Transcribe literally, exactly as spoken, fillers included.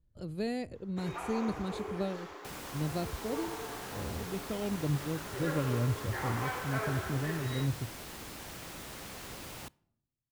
ומעצים את מה שכבר נבט קודם? בעיקרון גם זה וריאנט שיכול להיות, מה אנחנו רואים, אז באמת